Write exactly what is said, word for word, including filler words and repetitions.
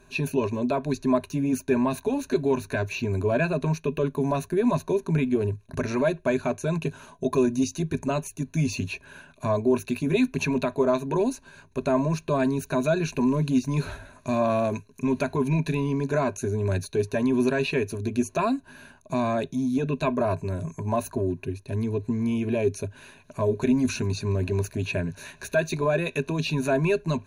очень сложно. Допустим, активисты московской горской общины говорят о том, что только в Москве, в московском регионе проживает, по их оценке, около десять-пятнадцать тысяч а, горских евреев. Почему такой разброс? Потому что они сказали, что многие из них а, ну, такой внутренней миграцией занимаются. То есть они возвращаются в Дагестан а, и едут обратно в Москву. То есть они вот не являются а, укоренившимися многими москвичами. Кстати говоря, это очень заметно